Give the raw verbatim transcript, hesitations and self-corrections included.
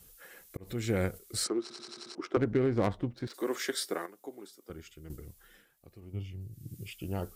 Protože už tady byli zástupci skoro všech stran, komunista tady ještě nebyl. A to vydržím ještě nějak